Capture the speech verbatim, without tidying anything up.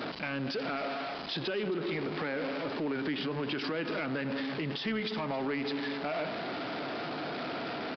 And uh, today we're looking at the prayer of Paul in Ephesians one we just read, and then in two weeks' time I'll read uh,